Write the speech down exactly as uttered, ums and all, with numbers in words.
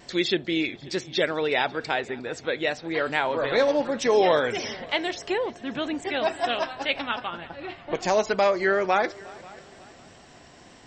We should be just generally advertising this, but yes, we are now available. We're available for chores. Yes. And they're skilled. They're building skills, so take them up on it. Well, tell us about your life.